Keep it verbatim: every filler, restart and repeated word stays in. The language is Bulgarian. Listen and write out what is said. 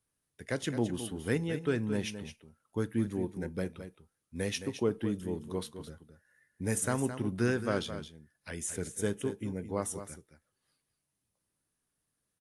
Така че благословението е нещо, което идва от небето, нещо, което идва от Господа. Не само труда е важен, а и сърцето и нагласата.